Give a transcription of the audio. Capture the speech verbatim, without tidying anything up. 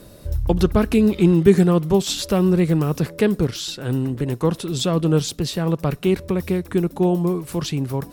Op de parking in Buggenhoutbos staan regelmatig campers en binnenkort zouden er speciale parkeerplekken kunnen komen voorzien voor